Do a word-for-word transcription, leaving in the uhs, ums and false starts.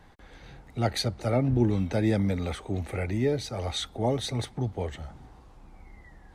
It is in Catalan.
L'acceptaran voluntàriament les confraries a les quals se'ls proposa.